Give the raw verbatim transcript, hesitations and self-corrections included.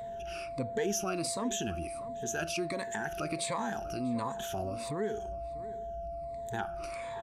The baseline assumption of you is that you're going to act like a child and not follow through. Now,